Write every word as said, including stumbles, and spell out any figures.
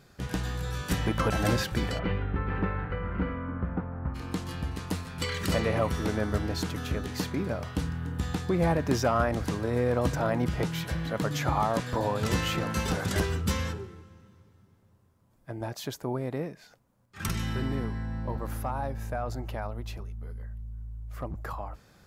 We put him in a Speedo. And to help you remember Mister Chili Speedo, we had it designed with little tiny pictures of our char-broiled chili burger. And that's just the way it is. The new over five thousand calorie chili burger from Carve.